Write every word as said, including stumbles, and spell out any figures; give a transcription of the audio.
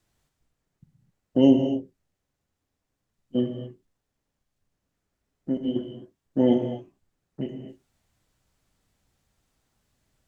مم. مم. مم. مم. مم.